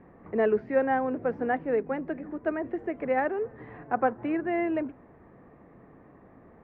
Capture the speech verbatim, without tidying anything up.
en alusión a unos personajes de cuento que justamente se crearon a partir de la